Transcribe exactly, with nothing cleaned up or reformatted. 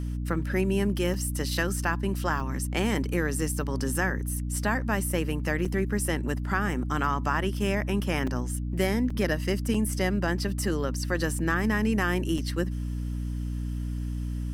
From premium gifts to show-stopping flowers and irresistible desserts, start by saving thirty-three percent with Prime on all body care and candles. Then get a fifteen-stem bunch of tulips for just nine ninety-nine each with